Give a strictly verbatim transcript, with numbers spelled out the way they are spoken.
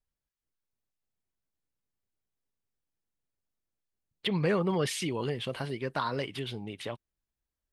就没有那么细。我跟你说，它是一个大类，就是你只要